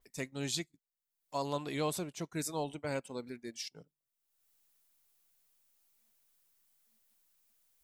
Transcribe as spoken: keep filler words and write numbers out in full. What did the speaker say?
teknolojik anlamda iyi olsa birçok krizin olduğu bir hayat olabilir diye düşünüyorum.